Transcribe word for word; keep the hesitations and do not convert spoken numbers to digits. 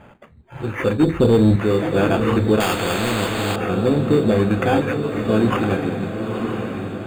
Il servizio religioso era assicurato almeno finanziariamente dai vicari cattolici latini.